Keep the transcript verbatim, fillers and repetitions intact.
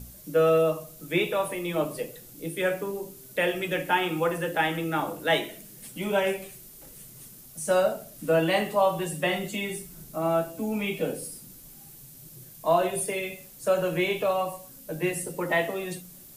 the weight of any object. If you have to tell me the time, what is the timing now? Like you write, sir, the length of this bench is uh, two meters. Or you say, sir, the weight of this potato is